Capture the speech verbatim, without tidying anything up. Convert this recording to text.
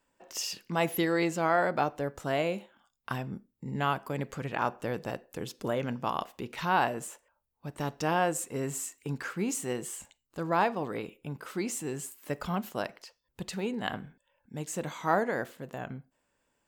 my theories are about their play, I'm not going to put it out there that there's blame involved, because what that does is increases the rivalry, increases the conflict between them, makes it harder for them